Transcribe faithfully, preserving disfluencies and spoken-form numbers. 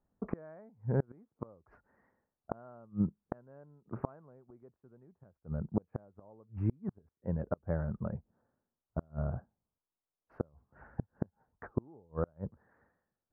Okay, these folks. Um, and then finally we get to the New Testament, which has all of Jesus in it, apparently. Uh, so, cool, right?